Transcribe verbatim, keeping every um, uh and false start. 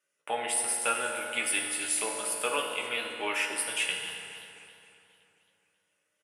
Помощь со стороны других заинтересованных сторон имеет большее значение.